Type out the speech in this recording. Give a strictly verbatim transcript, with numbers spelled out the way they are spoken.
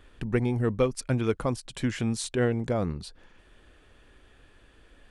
to bringing her boats under the Constitution's stern guns.